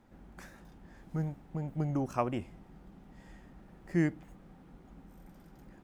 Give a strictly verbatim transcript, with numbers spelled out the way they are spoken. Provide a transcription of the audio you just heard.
มึงมึงมึงดูเขาดิคือ